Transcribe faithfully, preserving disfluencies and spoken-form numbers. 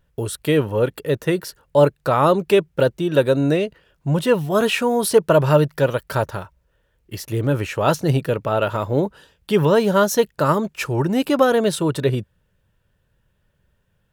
उसके work ethics और काम के प्रति लगन ने मुझे वर्षों से प्रभावित कर रखा था, इसलिए मैं विश्वास नहीं कर पा रहा हूँ कि वह यहाँ से काम छोड़ने के बारे में सोच रही।